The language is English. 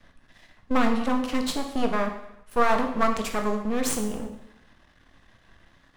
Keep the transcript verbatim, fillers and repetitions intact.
Mind, don't catch the fever, for I don't want the trouble of nursing you.